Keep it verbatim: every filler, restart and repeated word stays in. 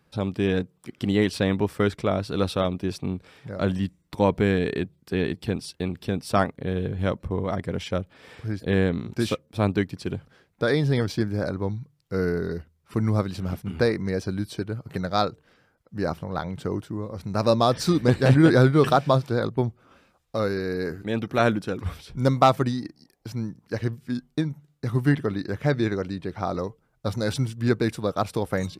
Så om det er genialt sample first class, eller så om det er sådan ja. at lige droppe et, et kendt, en kendt sang øh, her på I Got A Shot. Øhm, det, så, så er han dygtig til det. Der er en ting, jeg vil sige om det her album, øh, for nu har vi ligesom haft en dag med at lytte til det, og generelt, vi har haft nogle lange togture, og sådan. Der har været meget tid, men jeg har lyttet, jeg har lyttet ret meget til det her album. Og, øh, men du plejer at lytte til album. Jamen bare fordi, sådan, jeg, kan, jeg, jeg kunne virkelig godt lide, jeg kan virkelig godt lide Jack Harlow. Og sådan, jeg synes, vi har begge to været ret store fans